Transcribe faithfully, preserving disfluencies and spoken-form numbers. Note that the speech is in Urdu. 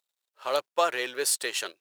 Harappa railway station